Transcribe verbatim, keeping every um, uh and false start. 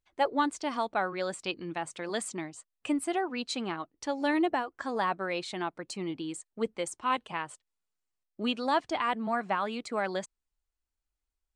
that wants to help our real estate investor listeners, consider reaching out to learn about collaboration opportunities with this podcast. We'd love to add more value to our listeners.